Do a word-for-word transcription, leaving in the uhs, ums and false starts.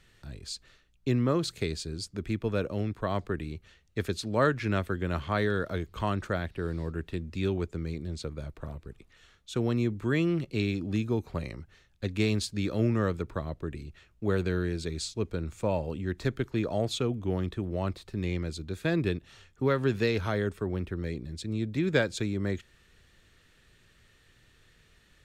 Nice. In most cases, the people that own property, if it's large enough, are going to hire a contractor in order to deal with the maintenance of that property. So when you bring a legal claim against the owner of the property where there is a slip and fall, you're typically also going to want to name as a defendant whoever they hired for winter maintenance. And you do that so you make